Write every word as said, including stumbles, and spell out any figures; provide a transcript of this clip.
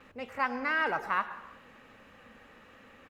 ในครั้งหน้าเหรอคะ